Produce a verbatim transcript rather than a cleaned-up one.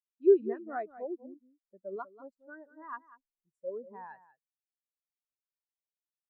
You remember I told you that the luck must turn at last, and so it has.